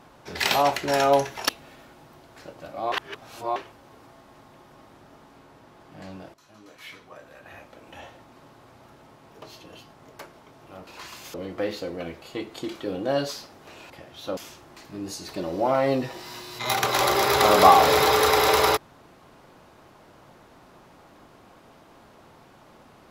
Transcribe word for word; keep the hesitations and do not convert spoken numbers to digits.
It's off now. Set that off. off. And I'm not sure why that happened. It's just okay. So we basically we're gonna keep keep doing this. Okay, so and this is gonna wind our bottle.